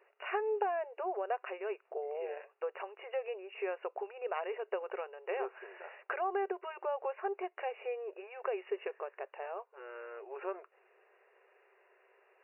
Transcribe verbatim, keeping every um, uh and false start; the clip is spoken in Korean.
찬반도 워낙 갈려있고 예. 또 정치적인 이슈여서 고민이 많으셨다고 들었는데요. 그렇습니다. 그럼에도 불구하고 선택하신 이유가 있으실 것 같아요. 음, 우선